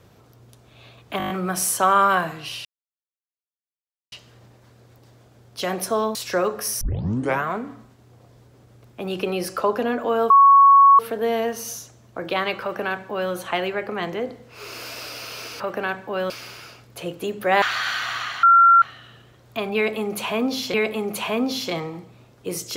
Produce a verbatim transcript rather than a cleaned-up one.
and massage. Gentle strokes down. And you can use coconut oil for this. Organic coconut oil is highly recommended. Coconut oil. Take deep breath. And your intention, your intention is just